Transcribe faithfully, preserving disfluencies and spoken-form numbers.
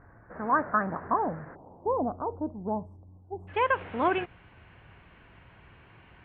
till I find a home. Then I could rest instead of floating